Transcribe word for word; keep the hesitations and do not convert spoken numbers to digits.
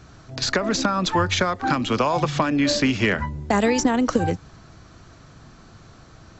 Discover Sound's workshop comes with all the fun you see here. Batteries not included.